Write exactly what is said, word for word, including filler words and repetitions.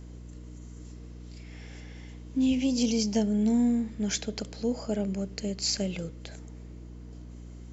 не виделись давно но что то плохо работает салют